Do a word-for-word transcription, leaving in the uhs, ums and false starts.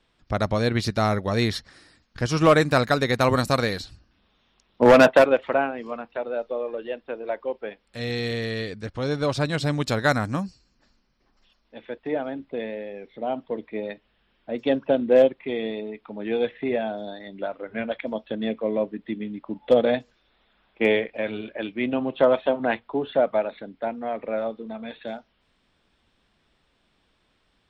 para poder visitar Guadix. Jesús Lorente, alcalde, ¿qué tal? Buenas tardes. Muy buenas tardes, Fran, y buenas tardes a todos los oyentes de la COPE. Eh, después de dos años hay muchas ganas, ¿no? Efectivamente, Fran, porque hay que entender que, como yo decía en las reuniones que hemos tenido con los vitivinicultores, que el, el vino muchas veces es una excusa para sentarnos alrededor de una mesa